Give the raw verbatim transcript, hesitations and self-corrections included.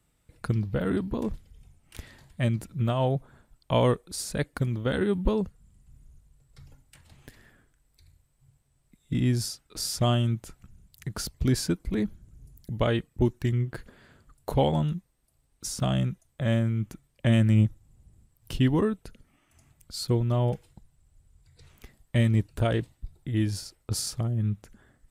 second variable, and now our second variable is signed explicitly by putting colon sign and any keyword. So now any type is assigned